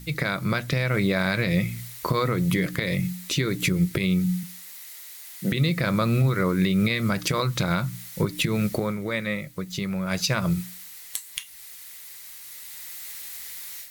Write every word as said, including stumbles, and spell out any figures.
Ika matero yare koro juke tio chumping. Binika manguro linge macholta ochung kon wene ochimo acham.